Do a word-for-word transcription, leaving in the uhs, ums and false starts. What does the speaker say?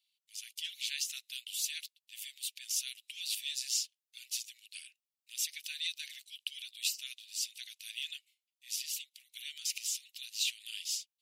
Mas aquilo que já está dando certo, devemos pensar duas vezes antes de mudar. Na Secretaria da Agricultura do Estado de Santa Catarina, existem programas que são tradicionais.